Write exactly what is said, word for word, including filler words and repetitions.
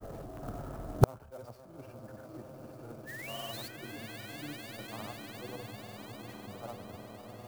Nach der assyrischen Geschichte